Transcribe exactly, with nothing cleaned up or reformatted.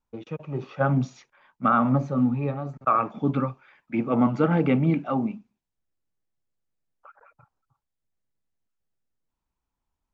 شكل الشمس مع مثلا وهي نازلة على الخضرة، بيبقى منظرها جميل قوي.